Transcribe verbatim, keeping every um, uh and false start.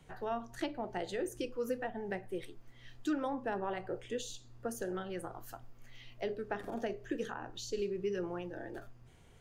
très contagieuse qui est causée par une bactérie. Tout le monde peut avoir la coqueluche, pas seulement les enfants. Elle peut par contre être plus grave chez les bébés de moins d'un an.